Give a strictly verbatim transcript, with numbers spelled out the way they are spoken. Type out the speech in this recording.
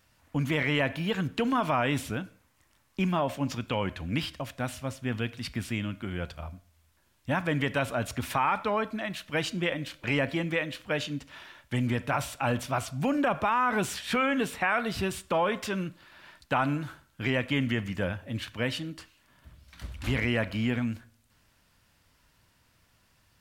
Und wir reagieren dummerweise immer auf unsere Deutung, nicht auf das, was wir wirklich gesehen und gehört haben. Ja, wenn wir das als Gefahr deuten, entsprechen wir, reagieren wir entsprechend. Wenn wir das als was Wunderbares, Schönes, Herrliches deuten, dann reagieren wir wieder entsprechend. Wir reagieren